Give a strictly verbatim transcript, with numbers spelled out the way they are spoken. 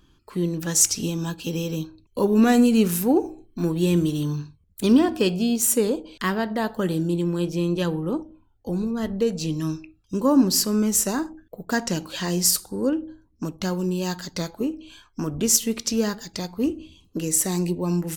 ku Yunivasite y'e Makerere. Obumanyirivu mu by'emirimu. Emyaka egiyise abadde akola emirimu egy'enjawulo omubadde gino ng'omusomesa ku Katakwi High School mu ttawuni ya Katakwi mu disitulikiti ya Katakwi ng'esangibwa mu